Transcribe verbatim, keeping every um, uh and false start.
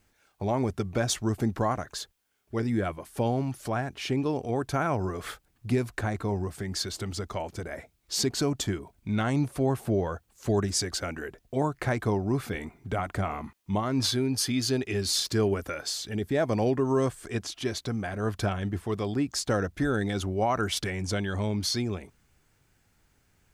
along with the best roofing products. Whether you have a foam, flat, shingle, or tile roof, give Kaiko Roofing Systems a call today. six oh two, nine four four, four six zero zero or kaiko roofing dot com. Monsoon season is still with us, and if you have an older roof, it's just a matter of time before the leaks start appearing as water stains on your home ceiling.